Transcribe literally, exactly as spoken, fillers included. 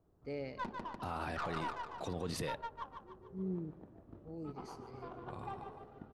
で、ああ、やっぱりこのご時世。うん、多いですね。あ